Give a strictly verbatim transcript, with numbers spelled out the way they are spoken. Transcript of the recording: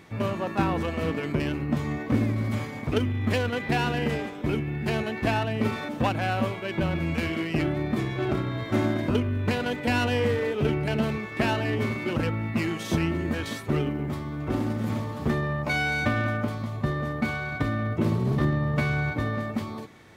of a thousand other men. Lieutenant Calley, Lieutenant Calley, what have they done to you? Lieutenant Calley, Lieutenant Calley, we'll help you see this through.